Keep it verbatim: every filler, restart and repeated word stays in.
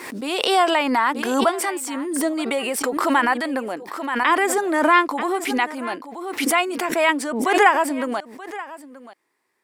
बे एयारलाइना गोबां सानसिम जोंनि बेगेजखौ खोमाना दोनदोंमोन आरो जोंनो रांखौबो होफिनाखैमोन, जायनि थाखाय आं जोबोद रागा जोंदोंमोन।